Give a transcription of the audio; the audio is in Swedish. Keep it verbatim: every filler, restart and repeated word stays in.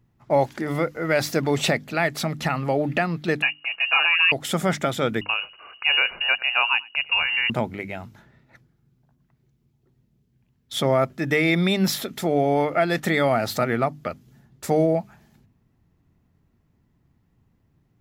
Och Västerbo Checklight som kan vara ordentligt. Också första Söder. Antagligen. Så att det är minst två eller tre A-hästar i lappet. Två